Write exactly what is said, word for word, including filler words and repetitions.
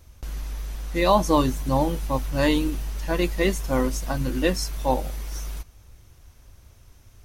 He also is known for playing Telecasters and Les Pauls.